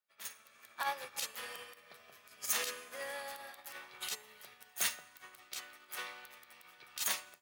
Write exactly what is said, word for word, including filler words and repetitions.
I look to you to see the